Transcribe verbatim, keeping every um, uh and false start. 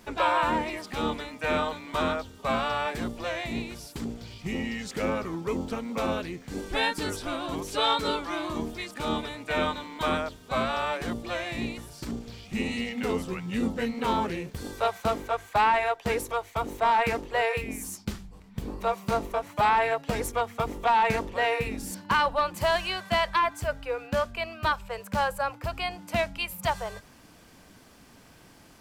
And fire's coming down my fireplace. He's got a rotund body, plants his hooves on the roof. He's coming down on my fireplace. He knows when you've been naughty. F-f-f-fireplace, f-f-fireplace. F-f-f-fireplace, f-f-fireplace. I won't tell you that I took your milk and muffins, 'cause I'm cooking turkey stuffing.